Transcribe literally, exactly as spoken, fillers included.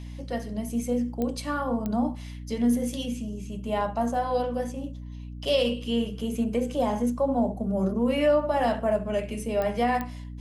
situaciones si se escucha o no. Yo no sé si, si, si te ha pasado algo así, que, que, que sientes que haces como, como ruido para, para, para que se vaya